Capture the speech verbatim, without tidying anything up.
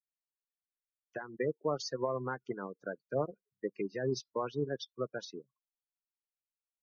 També qualsevol màquina o tractor de què ja disposi l'explotació.